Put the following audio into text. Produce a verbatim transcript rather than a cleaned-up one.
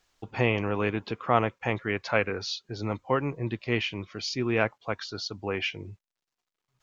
Pain related to chronic pancreatitis is an important indication for celiac plexus ablation.